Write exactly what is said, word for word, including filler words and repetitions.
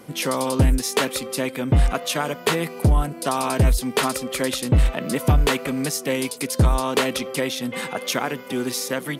control and the steps you take them. I try to pick one thought, have some concentration, and if I make a mistake, it's called education. I try to do this every